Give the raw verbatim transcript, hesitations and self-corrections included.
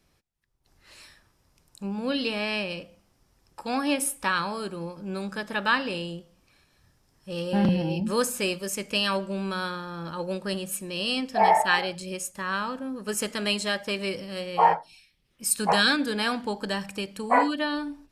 Mulher, com restauro, nunca trabalhei. É, Uhum. você, você tem alguma, algum conhecimento nessa área de restauro? Você também já teve, é, estudando, né, um pouco da arquitetura?